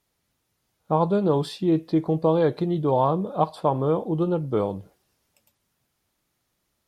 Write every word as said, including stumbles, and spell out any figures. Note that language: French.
Harden a aussi été comparé à Kenny Dorham, Art Farmer ou Donald Byrd.